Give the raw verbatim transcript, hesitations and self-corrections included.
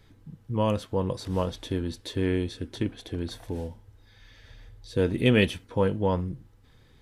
Minus one lots of minus two is two, so two plus two is four. So the image of point one